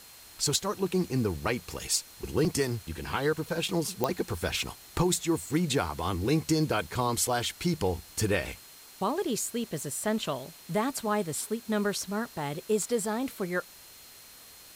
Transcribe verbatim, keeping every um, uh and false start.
So start looking in the right place. With LinkedIn, you can hire professionals like a professional. Post your free job on linkedin dot com slash people today. Quality sleep is essential. That's why the Sleep Number Smart Bed is designed for your